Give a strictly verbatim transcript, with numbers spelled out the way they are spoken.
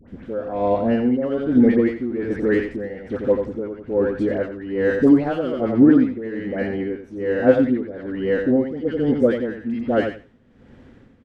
for all, and we know that the Midway food is a great experience for folks that look forward to every year. So we have a, a really varied menu this year, as we do with every year. When we think of things like our deep fried